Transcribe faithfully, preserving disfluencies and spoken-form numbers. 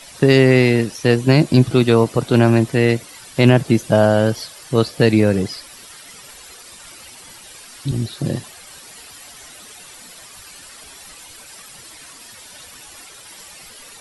este Cesne influyó oportunamente en artistas posteriores. No sé.